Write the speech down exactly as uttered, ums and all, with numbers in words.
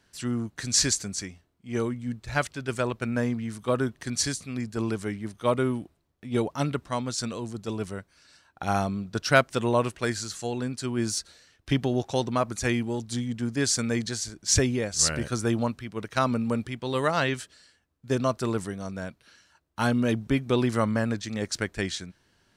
through consistency. You know, you have to develop a name. You've got to consistently deliver. You've got to, you know, under promise and over deliver. Um, the trap that a lot of places fall into is people will call them up and say, well, do you do this? And they just say yes, right, because they want people to come. And when people arrive, they're not delivering on that. I'm a big believer on managing expectation.